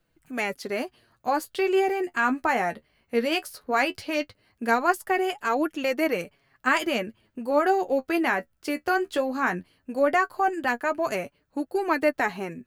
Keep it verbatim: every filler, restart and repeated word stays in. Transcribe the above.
ᱢᱮᱪᱨᱮ Australia ᱨᱮᱱ umpire Rex Whitehead ᱜᱟᱣᱟᱥᱠᱟᱨᱮ out ᱞᱮᱫᱮᱨᱮ ᱟᱡᱨᱮᱱ ᱜᱚᱲᱚ ᱳᱯᱮᱱᱟᱨ ᱪᱮᱛᱚᱱ ᱪᱳᱣᱦᱟᱱ ᱜᱚᱰᱟ ᱠᱷᱚᱱ ᱨᱟᱠᱟᱵᱚᱜ ᱮ ᱦᱩᱠᱩᱢ ᱟᱫᱮ ᱛᱟᱦᱮᱱ ᱾